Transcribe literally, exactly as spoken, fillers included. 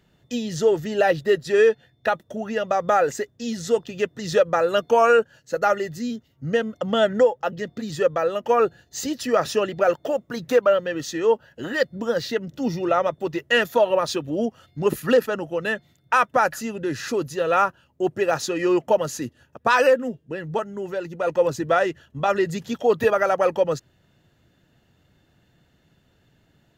Izo village de Dieu cap courir en bas balle, c'est Izo qui a plusieurs balles dans col, ça veut dire même Mano a plusieurs balles dans col, situation li pral compliqué madame et monsieur, rete branché toujours là, m'a porter information pour vous, moi vle faire nous connaître à partir de chaudian là, opération yo commencé. Parlez nous, une bonne nouvelle qui va commencer bail, m'pa vle dire qui côté va la commencer.